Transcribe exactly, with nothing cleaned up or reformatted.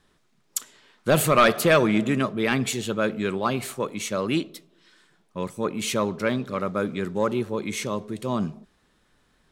Therefore I tell you, do not be anxious about your life, what you shall eat, or what you shall drink, or about your body, what you shall put on.